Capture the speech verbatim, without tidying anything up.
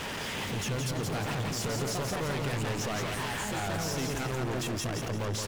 In terms of the back-end server software, again, there's like uh, cPanel, which is like the most